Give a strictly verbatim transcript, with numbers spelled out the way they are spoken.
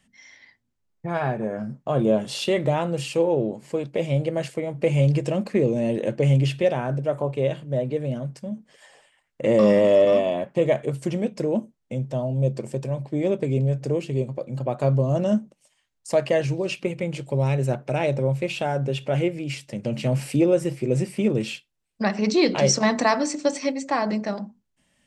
Cara, olha, chegar no show foi perrengue, mas foi um perrengue tranquilo, né? É perrengue esperado para qualquer mega evento. Aham. É, pegar, eu fui de metrô, então o metrô foi tranquilo, eu peguei metrô, cheguei em Copa- em Copacabana, só que as ruas perpendiculares à praia estavam fechadas para revista, então tinham filas e filas e filas. Não acredito. Aí, Só entrava se fosse revistado, então.